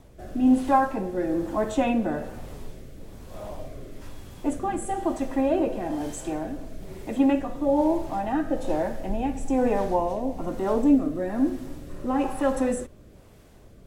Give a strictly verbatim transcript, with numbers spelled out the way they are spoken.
means darkened room or chamber. It's quite simple to create a camera obscura. If you make a hole or an aperture in the exterior wall of a building or room, light filters